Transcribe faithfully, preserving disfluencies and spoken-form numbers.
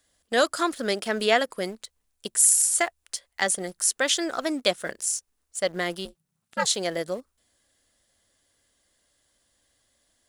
No compliment can be eloquent, except as an expression of indifference, said Maggie, flushing a little.